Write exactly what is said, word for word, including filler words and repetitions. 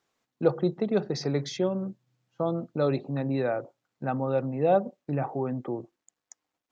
Los criterios de selección son la originalidad, la modernidad y la juventud.